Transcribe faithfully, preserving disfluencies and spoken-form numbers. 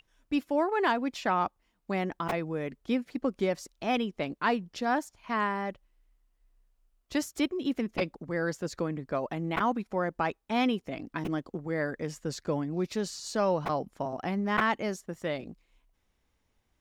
Before, when I would shop, when I would give people gifts, anything, I just had, just didn't even think, where is this going to go? And now before I buy anything, I'm like, where is this going? Which is so helpful. And that is the thing.